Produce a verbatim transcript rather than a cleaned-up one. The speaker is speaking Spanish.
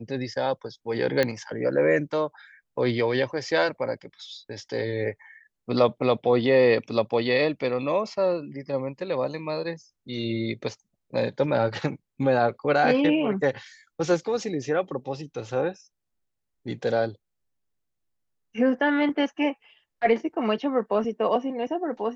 Entonces dice, ah, pues voy a organizar yo el evento, o yo voy a juecear para que, pues, este, pues lo, lo apoye, pues lo apoye él, pero no, o sea, literalmente le vale madres, y pues, la neta me da, me da coraje, Sí, porque, o sea, es como si lo hiciera a propósito, ¿sabes? Literal. justamente es que parece como hecho a propósito, o si no es a propósito.